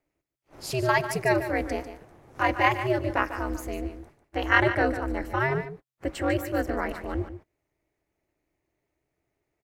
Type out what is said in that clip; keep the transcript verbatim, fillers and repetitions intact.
She'd like to go for a dip. I bet he'll be back home soon. They had a goat on their farm. The choice was the right one.